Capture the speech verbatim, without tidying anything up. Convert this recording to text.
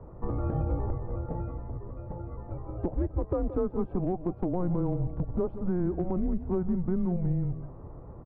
תוכנית מאתיים תשע עשרה של רוק בצהריים היום תוקדש לאומנים ישראלים בינלאומיים